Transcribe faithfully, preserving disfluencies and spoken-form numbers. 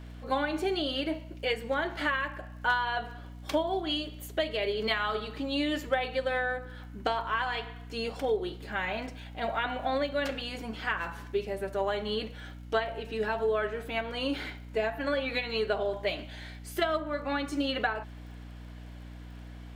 What we're going to need is one pack of whole wheat spaghetti. Now you can use regular, but I like the whole wheat kind, and I'm only going to be using half because that's all I need. But if you have a larger family, definitely you're going to need the whole thing. So we're going to need about